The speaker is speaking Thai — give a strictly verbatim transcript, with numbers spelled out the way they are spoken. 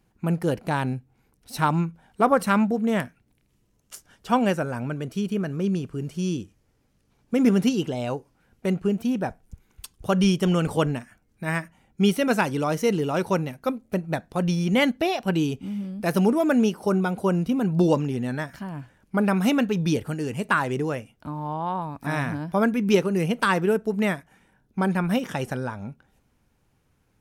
มันเกิดการช้ำแล้วพอช้ำปุ๊บเนี่ยช่องไขสันหลังมันเป็นที่ที่มันไม่มีพื้นที่ไม่มีพื้นที่อีกแล้วเป็นพื้นที่แบบพอดีจำนวนคนน่ะนะฮะมีเส้นประสาทอยู่ร้อยเส้นหรือร้อยคนเนี่ยก็เป็นแบบพอดีแน่นเป๊ะพอดีแต่สมมุติว่ามันมีคนบางคนที่มันบวมอยู่เนี่ยนะมันทำให้มันไปเบียดคนอื่นให้ตายไปด้วยอ๋ออ่าพอมันไปเบียดคนอื่นให้ตายไปด้วยปุ๊บเนี่ยมันทำให้ไขสันหลัง